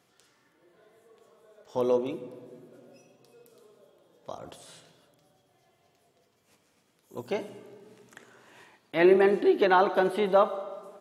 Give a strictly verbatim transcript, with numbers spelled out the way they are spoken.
following parts. Okay. Alimentary canal consists of